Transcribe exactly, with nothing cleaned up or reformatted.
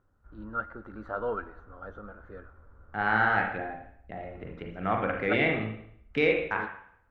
Y no es que utiliza dobles, ¿no? A eso me refiero. Ah, claro, ya te entiendo. No, pero qué bien. ¿Qué? Ah.